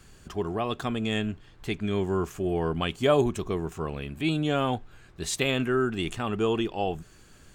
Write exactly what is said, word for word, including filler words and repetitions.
Tortorella coming in, taking over for Mike Yeo, who took over for Alain Vigneault, the standard, the accountability, all